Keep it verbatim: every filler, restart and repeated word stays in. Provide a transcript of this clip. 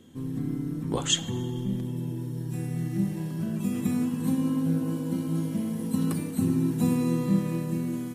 باشه.